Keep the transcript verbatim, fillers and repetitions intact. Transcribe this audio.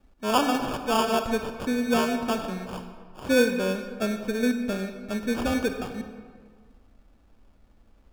Rama brought up his two young cousins, Silver and Siluppa, and presented them.